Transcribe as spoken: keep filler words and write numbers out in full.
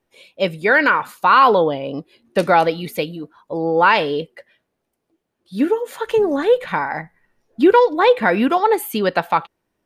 If you're not following the girl that you say you like, you don't fucking like her. You don't like her. You don't want to see what the fuck